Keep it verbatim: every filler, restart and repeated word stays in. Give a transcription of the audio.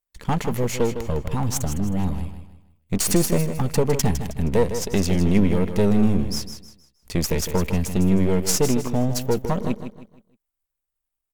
Controversial pro-Palestine rally. It's Tuesday, October tenth, and this is your New York Daily News. Tuesday's forecast in New York City calls for partly